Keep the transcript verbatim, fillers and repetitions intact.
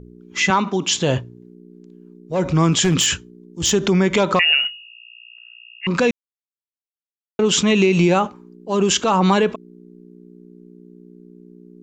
श्याम पूछता है, what nonsense, उससे तुम्हें क्या कहा? अंकल उसने ले लिया और उसका हमारे पास